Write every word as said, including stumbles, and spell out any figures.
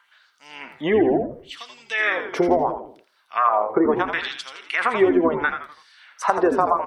음, 이후 현대 중공업, 아, 그리고 현대제철 계속 이어지고 있는 산재 사망